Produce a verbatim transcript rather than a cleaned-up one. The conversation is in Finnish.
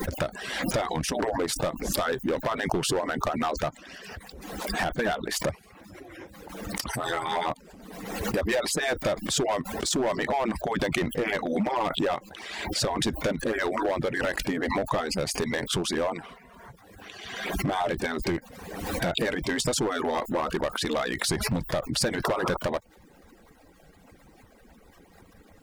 että tämä on surullista tai jopa niin kuin Suomen kannalta häpeällistä. Ja, ja vielä se, että Suomi on kuitenkin E U-maa ja se on sitten E U-luontodirektiivin mukaisesti, niin susi on määritelty erityistä suojelua vaativaksi lajiksi, mutta se nyt valitettavasti